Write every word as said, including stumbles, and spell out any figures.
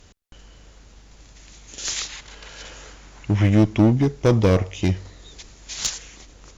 в ютубе подарки